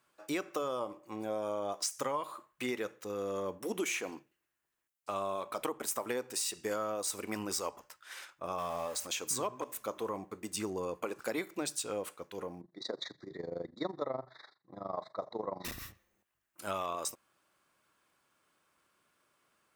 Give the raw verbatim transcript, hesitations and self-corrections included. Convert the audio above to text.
Это э, страх перед э, будущим, э, который представляет из себя современный Запад. Э, значит, Запад, в котором победила политкорректность, в котором пятьдесят четыре гендера, э, в котором... Э,